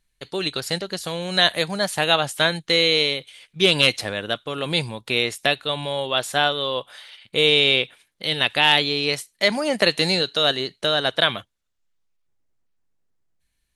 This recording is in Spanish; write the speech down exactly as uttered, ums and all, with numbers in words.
de público. Siento que son una, es una saga bastante bien hecha, ¿verdad? Por lo mismo, que está como basado eh, en la calle y es, es muy entretenido toda, li- toda la trama.